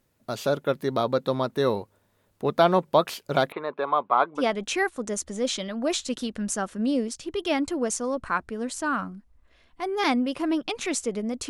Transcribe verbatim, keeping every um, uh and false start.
અસર કરતી બાબતોમાં તેઓ પોતાનો પક્ષ રાખીને તેમાં ભાગ. He had a cheerful disposition and wished to keep himself amused. He began to whistle a popular song, and then, becoming interested in the tune,